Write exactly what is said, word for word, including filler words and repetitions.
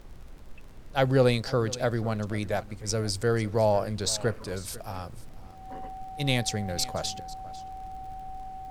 I really encourage everyone to read that because I was very raw and descriptive um, in answering those questions.